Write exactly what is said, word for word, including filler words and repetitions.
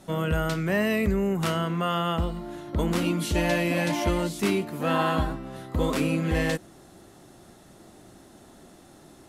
עולמנו המר, אומרים שיש עוד תקווה, קוראים ל...